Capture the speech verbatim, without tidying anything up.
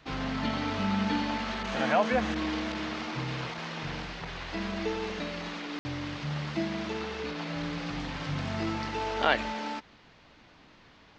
Can I help you? Hi.